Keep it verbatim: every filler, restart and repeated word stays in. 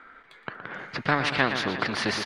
The parish council consists